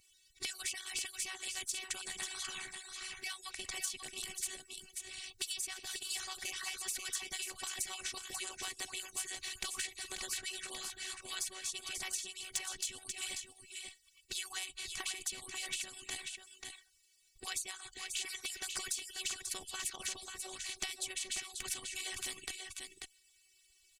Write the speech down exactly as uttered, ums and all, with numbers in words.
灵谷山还生下了一个健壮的男孩，让我给他起个名字。没想到以后给孩子所起的与花草树木有关的名字都是那么的脆弱，我索性给他起名叫九月，因为他是九月生的。我想神灵能够轻易收走花草树木，但却是收不走月份的。